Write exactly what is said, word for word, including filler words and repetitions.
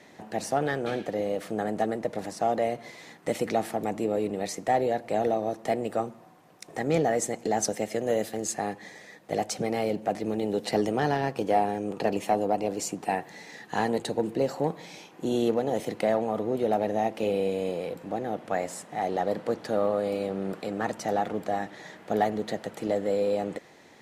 Personas, ¿no? Entre fundamentalmente profesores de ciclos formativos y universitarios, arqueólogos, técnicos. También la, de, la Asociación de Defensa de la Chimenea y el Patrimonio Industrial de Málaga, que ya han realizado varias visitas a nuestro complejo. Y bueno, decir que es un orgullo, la verdad, que bueno, pues el haber puesto en, en marcha la ruta por las industrias textiles de Antequera